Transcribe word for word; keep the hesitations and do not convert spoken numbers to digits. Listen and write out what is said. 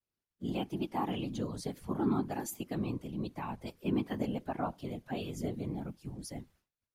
Le attività religiose furono drasticamente limitate e metà delle parrocchie del paese vennero chiuse.